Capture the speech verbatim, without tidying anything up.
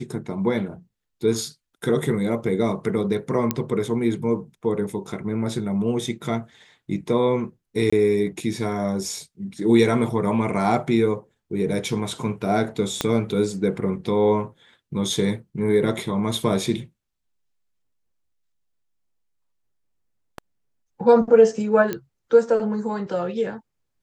chica tan buena. Entonces, creo que me hubiera pegado, pero de pronto, por eso mismo, por enfocarme más en la música y todo, eh, quizás hubiera mejorado más rápido, hubiera hecho más contactos, todo. Entonces, de pronto, no sé, me hubiera quedado más fácil. Juan, pero es que igual tú estás muy joven todavía.